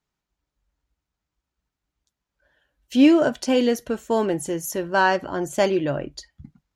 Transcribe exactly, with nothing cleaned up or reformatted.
Few of Taylor's performances survive on celluloid.